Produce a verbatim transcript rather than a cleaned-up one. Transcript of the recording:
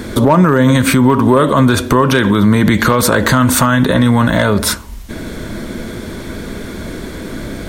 I was wondering if you would work on this project with me because I can't find anyone else.